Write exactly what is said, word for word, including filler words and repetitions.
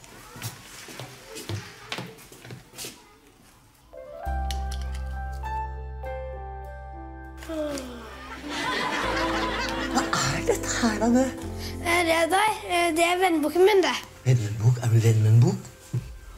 Hva er dette her, da, du? Det er der. Det er venneboken min, det. Vennebok? Er du venn med en bok?